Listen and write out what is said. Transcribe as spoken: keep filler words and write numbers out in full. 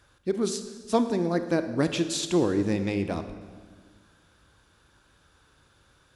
It was something like that wretched story they made up.